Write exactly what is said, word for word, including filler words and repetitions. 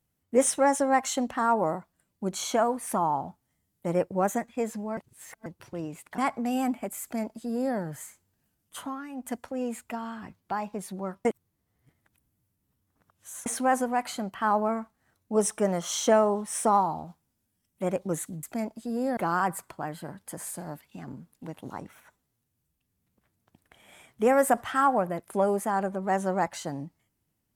This resurrection power would show Saul that it wasn't his works that pleased God. That man had spent years trying to please God by his work. This resurrection power was going to show Saul that it was spent years God's pleasure to serve him with life. There is a power that flows out of the resurrection